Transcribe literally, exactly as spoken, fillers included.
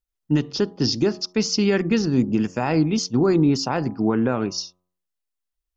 Nettat tezga tettqissi argaz deg lefɛayel-is d wayen yesɛa deg wallaɣ-is.